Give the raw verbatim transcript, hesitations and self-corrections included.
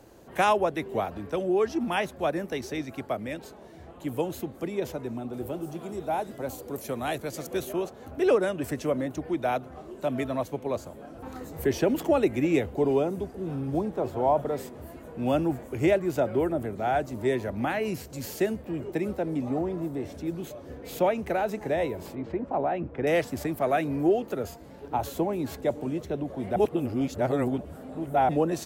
Cal adequado. Então hoje mais quarenta e seis equipamentos que vão suprir essa demanda, levando dignidade para esses profissionais, para essas pessoas, melhorando efetivamente o cuidado também da nossa população. Fechamos com alegria, coroando com muitas obras, um ano realizador, na verdade. Veja, mais de cento e trinta milhões investidos só em CRAS e CREAS, e sem falar em creche, sem falar em outras ações que a política do cuidado do juiz, da